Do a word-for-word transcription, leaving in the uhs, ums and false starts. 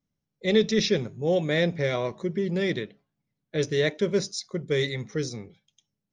In addition, more manpower could be needed, as the activists could be imprisoned.